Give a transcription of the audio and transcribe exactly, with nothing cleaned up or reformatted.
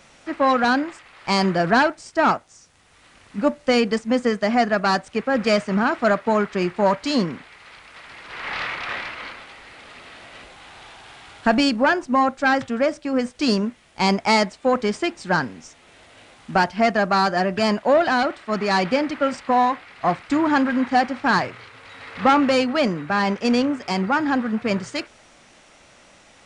Four runs and the rout starts. Gupte dismisses the Hyderabad skipper Jaisimha for a paltry fourteen. Habib once more tries to rescue his team and adds forty-six runs. But Hyderabad are again all out for the identical score of two hundred thirty-five. Bombay win by an innings and one hundred twenty-six.